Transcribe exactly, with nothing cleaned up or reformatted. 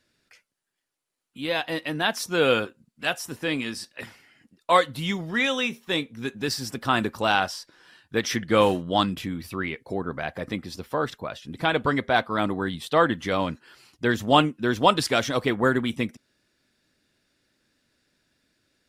Yeah, and, and that's the that's the thing is, are do you really think that this is the kind of class that should go one, two, three at quarterback? I think is the first question. To kind of bring it back around to where you started, Joe, and there's one there's one discussion. Okay, where do we think